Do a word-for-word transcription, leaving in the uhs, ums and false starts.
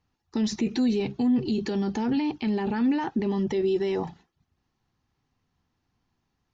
Constituye un hito notable en la Rambla de Montevideo.